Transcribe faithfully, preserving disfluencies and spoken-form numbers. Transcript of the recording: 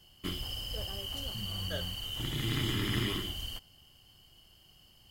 เกิดอะไรขึ้นหรอคะ